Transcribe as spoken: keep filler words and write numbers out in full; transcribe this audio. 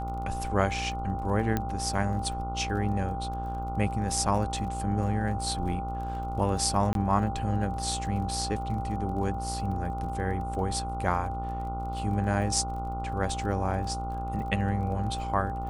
A thrush embroidered the silence with cheery notes, making the solitude familiar and sweet, while the solemn monotone of the stream sifting through the woods seemed like the very voice of God, humanized, terrestrialized, and entering one's heart